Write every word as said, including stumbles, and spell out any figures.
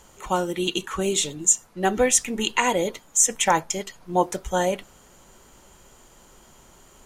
Quality equations: numbers can be added, subtracted, multiplied.